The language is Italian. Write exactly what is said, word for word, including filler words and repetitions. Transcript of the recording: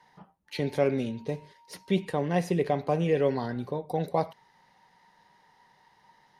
Centralmente spicca un esile campanile romanico con quattro